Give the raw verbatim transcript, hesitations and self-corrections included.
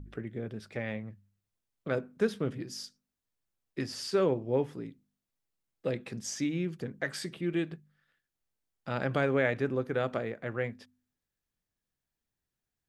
pretty good as Kang. Uh, this movie is is so woefully like conceived and executed. Uh, and by the way, I did look it up. I, I ranked